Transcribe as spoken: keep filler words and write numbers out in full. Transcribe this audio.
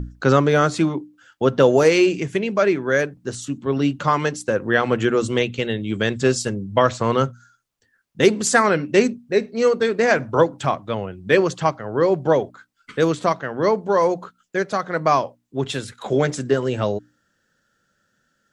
Because I'm being honest with you, with the way, if anybody read the Super League comments that Real Madrid was making and Juventus and Barcelona, they sounded they they you know they, they had broke talk going. They was talking real broke. They was talking real broke. They're talking about, which is coincidentally hilarious.